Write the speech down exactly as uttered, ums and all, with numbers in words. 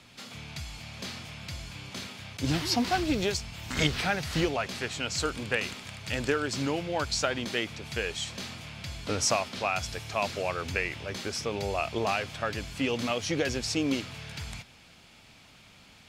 You know, sometimes you just, you kind of feel like fishing a certain bait, and there is no more exciting bait to fish than a soft plastic topwater bait, like this little uh, live target field mouse. You guys have seen me